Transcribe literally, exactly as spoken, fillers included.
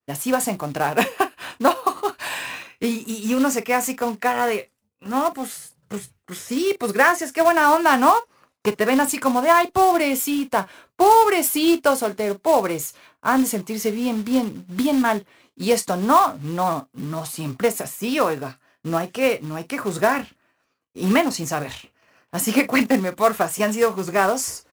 y así vas a encontrar, ¿no? Y, y, y uno se queda así con cara de, no, pues, pues, pues sí, pues gracias, qué buena onda, ¿no? Que te ven así como de, ay, pobrecita, pobrecito soltero, pobres, han de sentirse bien, bien, bien mal. Y esto no, no, no siempre es así, oiga, no hay que, no hay que juzgar, y menos sin saber. Así que cuéntenme, porfa, si han sido juzgados